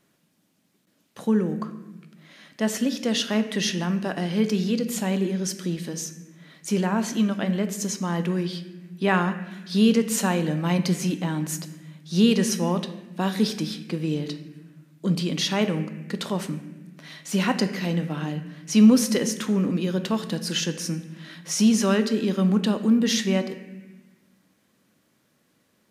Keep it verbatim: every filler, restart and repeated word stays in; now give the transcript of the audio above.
Prolog. Das Licht der Schreibtischlampe erhellte jede Zeile ihres Briefes. Sie las ihn noch ein letztes Mal durch. Ja, jede Zeile meinte sie ernst. Jedes Wort war richtig gewählt und die Entscheidung getroffen. Sie hatte keine Wahl. Sie musste es tun, um ihre Tochter zu schützen. Sie sollte ihre Mutter unbeschwert